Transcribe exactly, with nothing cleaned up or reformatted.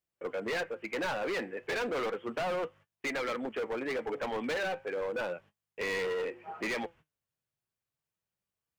o candidato, así que nada, bien, esperando los resultados, sin hablar mucho de política porque estamos en veda, pero nada, eh, diríamos